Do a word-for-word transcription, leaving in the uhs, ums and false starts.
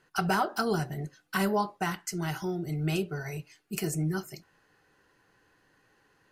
About eleven, I walked back to my home in Maybury because nothing